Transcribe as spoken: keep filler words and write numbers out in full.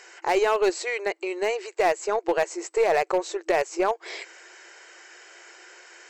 ayant reçu une, une invitation pour assister à la consultation